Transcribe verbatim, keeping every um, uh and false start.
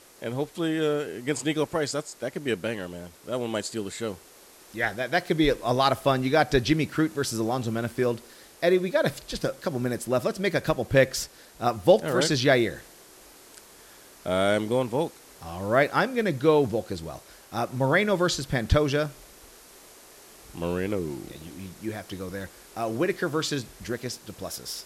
And hopefully uh, against Niko Price, that's that could be a banger, man. That one might steal the show. Yeah, that, that could be a, a lot of fun. You got uh, Jimmy Crute versus Alonzo Menafield. Eddie, we got a, just a couple minutes left. Let's make a couple picks. Uh, Volk All versus right. Yair. I'm going Volk. All right, I'm going to go Volk as well. Uh, Moreno versus Pantoja. Moreno. Yeah, you, you have to go there. Uh, Whitaker versus Dricus du Plessis.